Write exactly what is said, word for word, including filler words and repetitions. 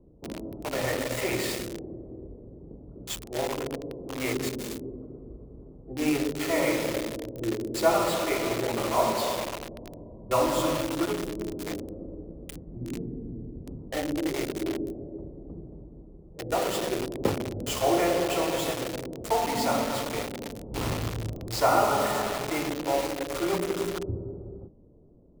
I had a taste. Smoke creates. Near ten, the zelfspelen onderhand, dansen, en bewegen. En dat is de schoonheid, om zo te zeggen, van die zelfspelen. Zalig betekent wat gelukkig.